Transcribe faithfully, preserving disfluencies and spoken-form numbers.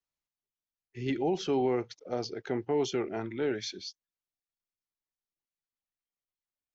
He also worked as a composer and lyricist.